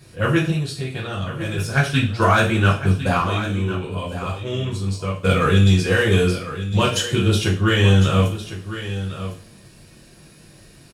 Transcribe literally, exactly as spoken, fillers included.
Everything is taken up, and it's actually driving up the value of the homes and stuff that are in these areas, much to the chagrin of the chagrin of